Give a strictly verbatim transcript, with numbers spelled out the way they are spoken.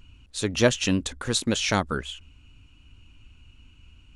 Suggestion to Christmas shoppers.